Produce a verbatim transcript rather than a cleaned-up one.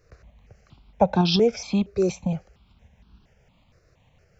покажи все песни